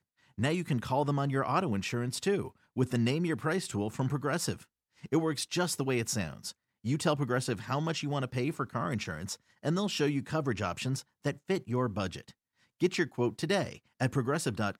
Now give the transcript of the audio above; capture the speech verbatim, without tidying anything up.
Now you can call them on your auto insurance too with the Name Your Price tool from Progressive. It works just the way it sounds. You tell Progressive how much you want to pay for car insurance, and they'll show you coverage options that fit your budget. Get your quote today at progressive dot